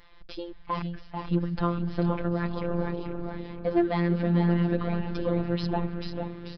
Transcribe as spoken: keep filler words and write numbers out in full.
She thinks that he went on some other regular is a man from an have a great deal of respect.